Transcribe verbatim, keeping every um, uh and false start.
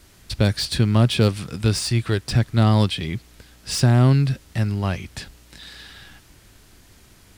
aspects to much of the secret technology: sound and light.